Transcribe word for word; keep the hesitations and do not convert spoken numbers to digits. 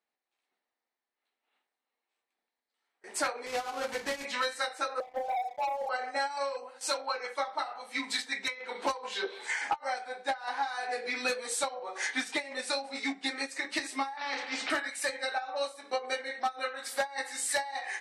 They tell me I'm living dangerous, I tell them, oh, I know. So what if I pop a few just to gain composure? I'd rather die high than be living sober. This game is over, you gimmicks could kiss my ass. These critics say that I lost it, but mimic my lyrics fast. It's sad.